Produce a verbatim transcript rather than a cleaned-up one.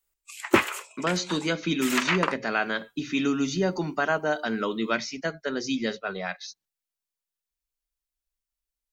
Va estudiar filologia catalana i filologia comparada en la Universitat de les Illes Balears.